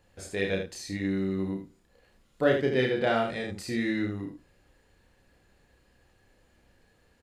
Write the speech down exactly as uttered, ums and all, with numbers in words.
data to break the data down into